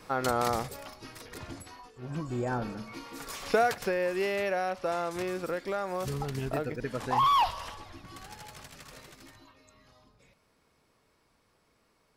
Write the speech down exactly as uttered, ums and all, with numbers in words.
Ana. Diablo. Si accedieras a mis reclamos. No, un minutito, okay. Que te pasé.